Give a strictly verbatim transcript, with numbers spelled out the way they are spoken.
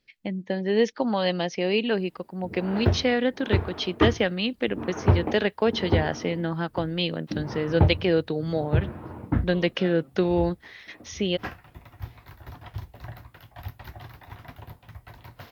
Entonces es como demasiado ilógico, como que muy chévere tu recochita hacia mí, pero pues si yo te recocho ya se enoja conmigo. Entonces, ¿dónde quedó tu humor? ¿Dónde quedó tu... Sí,